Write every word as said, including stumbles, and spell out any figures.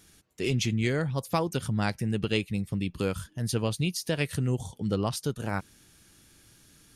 De ingenieur had fouten gemaakt in de berekening van die brug en ze was niet sterk genoeg om de last te dragen.